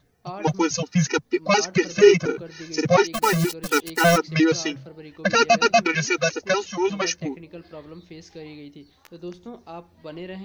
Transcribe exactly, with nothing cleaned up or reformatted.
uma posição física quase perfeita, você pode tomar isso, você vai ficar meio assim, tá, tá, tá, tá, de ansiedade, você fica ansioso, mas, pô,